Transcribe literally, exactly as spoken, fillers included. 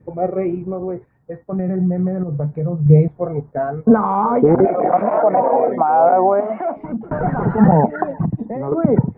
va a reírnos, güey, es poner el meme de los vaqueros gays fornicando. No, ya me van a poner mamada, güey. Es como, eh, güey,